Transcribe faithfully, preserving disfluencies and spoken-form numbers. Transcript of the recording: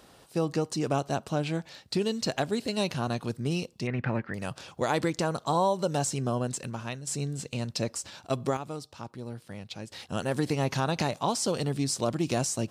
Feel guilty about that pleasure? Tune in to Everything Iconic with me, Danny Pellegrino, where I break down all the messy moments and behind-the-scenes antics of Bravo's popular franchise. And on Everything Iconic, I also interview celebrity guests like